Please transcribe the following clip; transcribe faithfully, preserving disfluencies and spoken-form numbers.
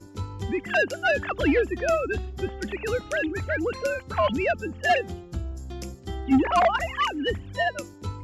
Because a couple years ago, this, this particular friend, my friend Lissa, called me up and said, you know, I have this set of